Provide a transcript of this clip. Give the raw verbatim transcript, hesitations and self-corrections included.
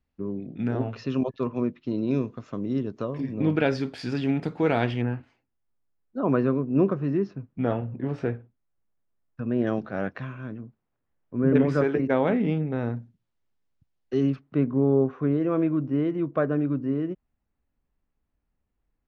Ou ou Não. que seja um motorhome pequenininho com a família e tal, No não? Brasil precisa de muita coragem, né? Não, mas eu nunca fiz isso? Não. E você? Também não, cara. Caralho. O meu Deve irmão já ser fez. legal aí, né? Ele pegou. Foi ele, um amigo dele, e o pai do amigo dele.